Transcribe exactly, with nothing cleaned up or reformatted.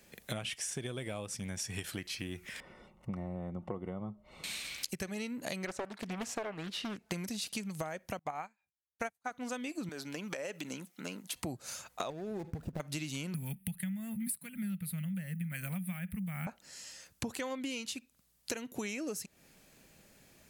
eu acho que seria legal, assim, né? Se refletir, né, no programa. E também é engraçado que não necessariamente tem muita gente que vai pra bar pra ficar com os amigos mesmo, nem bebe, nem, nem tipo, ou porque tá dirigindo, ou porque é uma, uma escolha mesmo, a pessoa não bebe, mas ela vai pro bar porque é um ambiente tranquilo, assim.